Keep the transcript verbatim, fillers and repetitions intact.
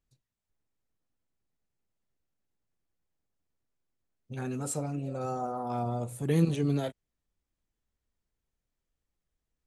يعني مثلا آه، في رينج من